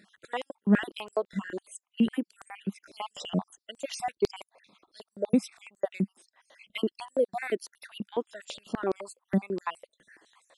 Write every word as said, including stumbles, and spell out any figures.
Prime right-angled paths, neatly burned clamshells, intersected it like moist red ribbons, and in the beds between old-fashioned flowers ran riot.